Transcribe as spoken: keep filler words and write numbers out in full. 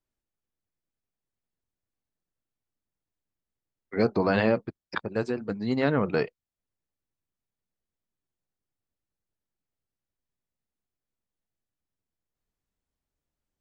بجد والله، يعني هي بتخليها زي البنزين يعني ولا ايه؟